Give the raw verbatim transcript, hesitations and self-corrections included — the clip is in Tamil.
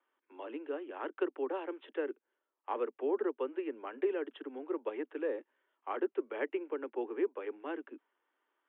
மலிங்கா யார்கர் போட ஆரம்பிச்சிட்டாரு. அவர் போடுற பந்து என் மண்டையில அடிச்சிடுமோங்கிற பயத்துல அடுத்து பேட்டிங் பண்ண போகவே பயமா இருக்கு.